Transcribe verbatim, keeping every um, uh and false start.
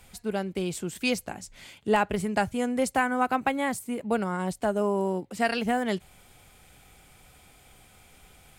durante sus fiestas. La presentación de esta nueva campaña, bueno, ha estado, se ha realizado en el